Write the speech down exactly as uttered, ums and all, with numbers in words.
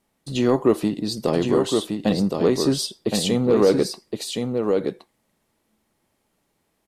Its geography is diverse geography and in diverse places extremely rugged. Extremely rugged.